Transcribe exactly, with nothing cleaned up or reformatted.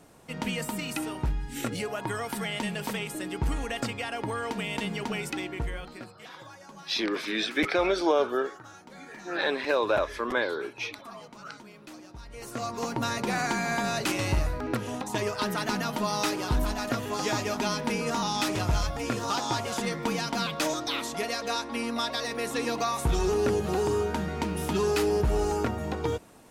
Be a Cecil. You a girlfriend in the face, and you prove that you got a whirlwind in your waist, baby girl. She refused to become his lover and held out for marriage. It's so good, my girl, yeah. So you answer than a fire, yeah, you got me higher. Hot body shape where you got, oh gosh, yeah, you got me mad. Let me see you go slow mo, slow mo.